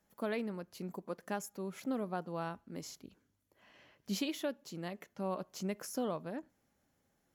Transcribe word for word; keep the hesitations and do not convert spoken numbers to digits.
w kolejnym odcinku podcastu Sznurowadła Myśli. Dzisiejszy odcinek to odcinek solowy,